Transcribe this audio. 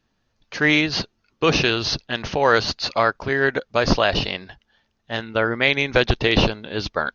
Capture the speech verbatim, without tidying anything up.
Trees, bushes and forests are cleared by slashing, and the remaining vegetation is burnt.